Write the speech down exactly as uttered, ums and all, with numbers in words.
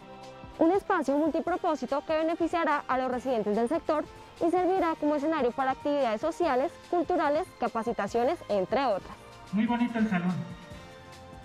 Un espacio multipropósito que beneficiará a los residentes del sector y servirá como escenario para actividades sociales, culturales, capacitaciones, entre otras. Muy bonito el salón.